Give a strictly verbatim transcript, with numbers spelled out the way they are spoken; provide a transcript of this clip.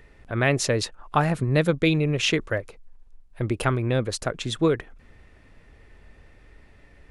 A man says, "I have never been in a shipwreck," and becoming nervous touches wood.